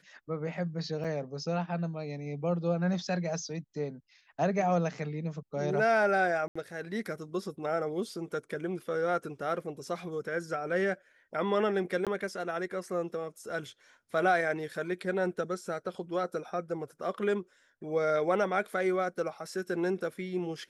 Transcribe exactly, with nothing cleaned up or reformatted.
ما بيحبش يغير بصراحة. أنا ما يعني برضو أنا نفسي أرجع السويد تاني. أرجع ولا خليني في القاهرة؟ لا لا يا عم خليك، هتتبسط معانا. بص انت تكلمني في اي وقت، انت عارف انت صاحبي وتعز عليا. يا عم انا اللي مكلمك اسال عليك اصلا، انت ما بتسالش. فلا يعني خليك هنا، انت بس هتاخد وقت لحد ما تتاقلم و... وانا معاك في اي وقت لو حسيت ان انت في مشكله